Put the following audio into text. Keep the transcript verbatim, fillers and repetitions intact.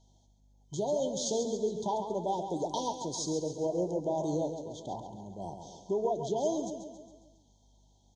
James seemed to be talking about the opposite of what everybody else was talking about. But what James